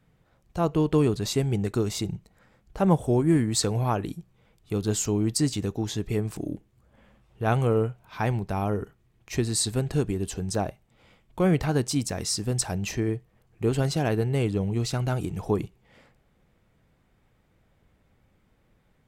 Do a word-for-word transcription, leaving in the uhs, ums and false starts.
大多都有着鲜明的个性，他们活跃于神话里，有着属于自己的故事篇幅。然而，海姆达尔却是十分特别的存在，关于他的记载十分残缺，流传下来的内容又相当隐晦。